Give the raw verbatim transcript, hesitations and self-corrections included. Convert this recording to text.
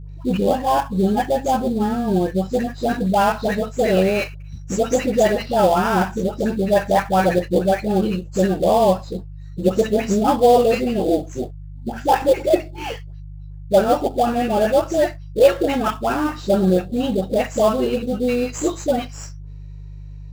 Tudo é rápido, não é pesado não. Você não sente baixo, é você lê. Se você quiser deixar lá, se você não quiser que apaga depois, vai ter um livro que você não gosta, e você pensa, não vou ler de novo. Para não ocupar a memória, você... Eu tenho uma pasta no meu Kindle que é só do livro de suspense.